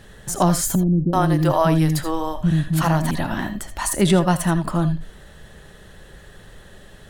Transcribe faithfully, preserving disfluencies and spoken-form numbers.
از آستان دعای تو فراتر روند. پس اجابتم کن